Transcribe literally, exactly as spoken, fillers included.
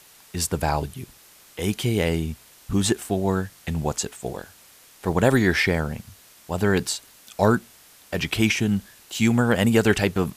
is the value, aka who's it for and what's it for. For whatever you're sharing, whether it's art, education, humor, any other type of